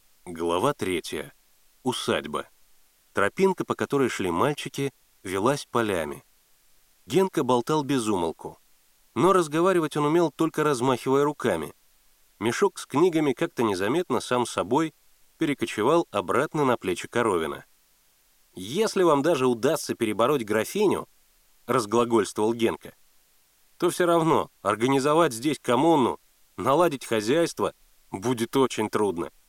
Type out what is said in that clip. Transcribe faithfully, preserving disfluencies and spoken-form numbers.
Глава третья. Усадьба. Тропинка, по которой шли мальчики, велась полями. Генка болтал без умолку. Но разговаривать он умел, только размахивая руками. Мешок с книгами как-то незаметно сам собой перекочевал обратно на плечи Коровина. «Если вам даже удастся перебороть графиню, — разглагольствовал Генка, — то все равно организовать здесь коммуну, наладить хозяйство будет очень трудно.